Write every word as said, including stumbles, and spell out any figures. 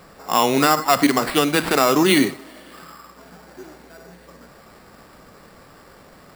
a una afirmación del senador Uribe.